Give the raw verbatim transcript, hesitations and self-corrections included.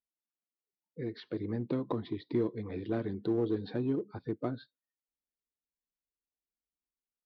El experimento consistió en aislar en tubos de ensayo a cepas